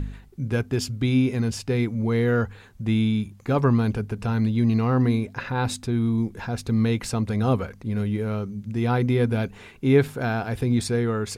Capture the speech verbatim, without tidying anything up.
that this be in a state where the government at the time, the Union Army, has to has to make something of it. You know, you, uh, the idea that if, uh, I think you say, or